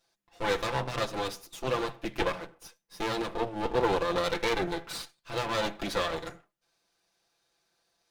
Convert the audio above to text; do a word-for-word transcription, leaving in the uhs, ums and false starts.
hoia tavapärasemast suuremat pikivahet. See annab olukorrale reageerimiseks hädavajalik lisaaega.